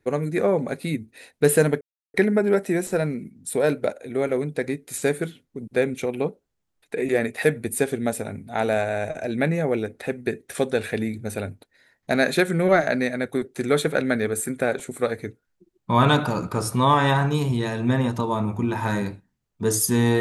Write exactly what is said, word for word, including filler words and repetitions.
البرامج دي اه اكيد. بس انا بتكلم بقى دلوقتي مثلا سؤال بقى، اللي هو لو انت جيت تسافر قدام ان شاء الله، ت- يعني تحب تسافر مثلا على المانيا ولا تحب تفضل الخليج مثلا؟ انا شايف ان هو يعني انا كنت اللي هو شايف المانيا، بس انت شوف رايك كده. هو انا ك- كصناعة يعني هي المانيا طبعا وكل حاجة، بس